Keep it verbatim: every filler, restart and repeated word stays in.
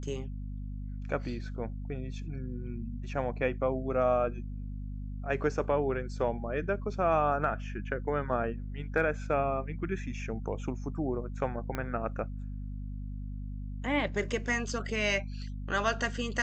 Capisco, quindi dic- mm, diciamo che hai paura, di- hai questa paura insomma, e da cosa nasce? Cioè come mai? Mi interessa, mi incuriosisce un po' sul futuro, insomma, com'è nata. Eh, perché penso che una volta finita